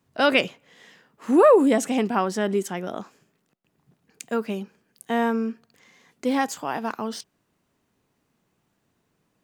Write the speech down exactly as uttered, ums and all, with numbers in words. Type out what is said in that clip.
Okay. Woo, jeg skal have en pause og lige trække vejret. Okay. Um, det her tror jeg var afsluttet.